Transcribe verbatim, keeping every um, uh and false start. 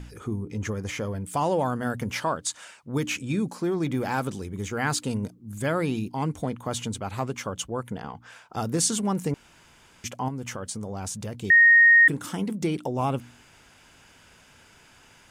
who enjoy the show and follow our American charts, which you clearly do avidly because you're asking very on-point questions about how the charts work now. Uh, this is one thing on the charts in the last decade. You can kind of date a lot of